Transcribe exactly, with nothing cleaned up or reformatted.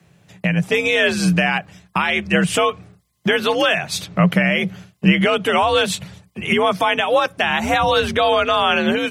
And the thing is, is that I there's so there's a list, okay? You go through all this. You want to find out what the hell is going on and who's